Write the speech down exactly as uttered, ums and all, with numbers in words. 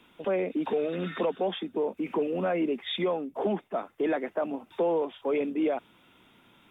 fe y con un propósito y con una dirección justa, que es la que estamos todos hoy en día